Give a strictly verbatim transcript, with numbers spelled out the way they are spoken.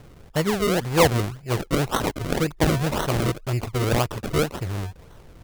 Everyone at Reading was urged to take down his sign and to go out to talk to him.